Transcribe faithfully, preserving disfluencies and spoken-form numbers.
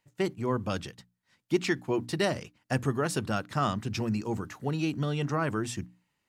fit your budget. Get your quote today at Progressive dot com to join the over twenty-eight million drivers who